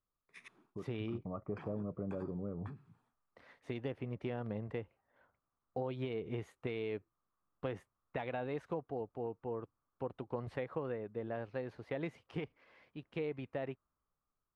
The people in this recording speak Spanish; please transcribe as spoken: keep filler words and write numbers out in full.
por, Sí, por más que sea, uno aprende algo nuevo. sí, definitivamente. Oye, este, pues te agradezco por, por, por, por tu consejo de, de las redes sociales y que, y que evitar